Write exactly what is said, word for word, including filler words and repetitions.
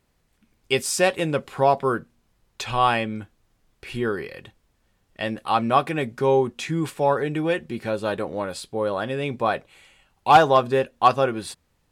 it's set in the proper time period. And I'm not going to go too far into it because I don't want to spoil anything, but I loved it. I thought it was